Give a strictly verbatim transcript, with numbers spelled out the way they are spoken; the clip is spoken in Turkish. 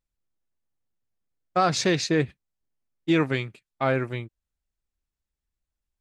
Ha şey şey. Irving. Irving.